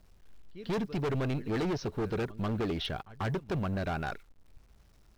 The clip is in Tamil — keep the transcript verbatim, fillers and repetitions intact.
கீர்த்திவர்மனின் இளைய சகோதரர் மங்களேஷா அடுத்த மன்னரானார்.